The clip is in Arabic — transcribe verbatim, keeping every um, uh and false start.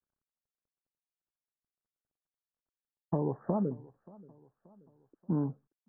هو فعلا. مم.